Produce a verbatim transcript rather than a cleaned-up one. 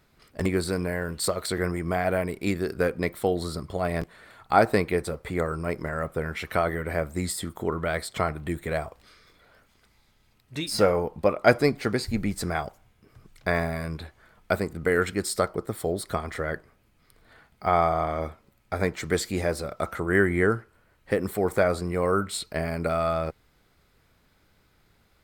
and he goes in there and Sucks are going to be mad at either that Nick Foles isn't playing. I think it's a P R nightmare up there in Chicago to have these two quarterbacks trying to duke it out. You- so, but I think Trubisky beats him out, and I think the Bears get stuck with the Foles contract. Uh, I think Trubisky has a, a career year, hitting four thousand yards, and uh,